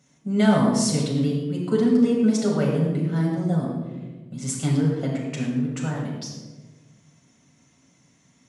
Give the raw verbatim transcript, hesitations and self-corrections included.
No, certainly we couldn't leave Mister Wayland behind alone. Missus Kendall had returned with triumphs.